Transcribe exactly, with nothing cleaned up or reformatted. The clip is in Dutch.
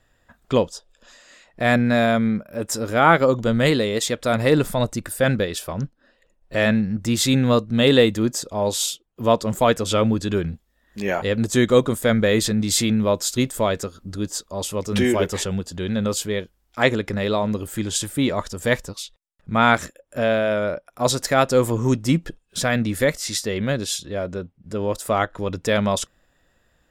Klopt. En um, het rare ook bij Melee is, je hebt daar een hele fanatieke fanbase van. En die zien wat Melee doet als wat een fighter zou moeten doen. Ja. Je hebt natuurlijk ook een fanbase en die zien wat Street Fighter doet als wat een Tuurlijk. fighter zou moeten doen. En dat is weer eigenlijk een hele andere filosofie achter vechters. Maar uh, als het gaat over hoe diep zijn die vechtsystemen, dus ja, de, er wordt vaak worden termen als